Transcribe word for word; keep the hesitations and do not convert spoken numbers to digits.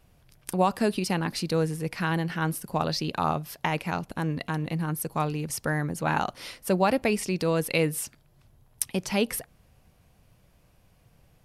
what Co Q ten actually does is it can enhance the quality of egg health and, and enhance the quality of sperm as well. So what it basically does is it takes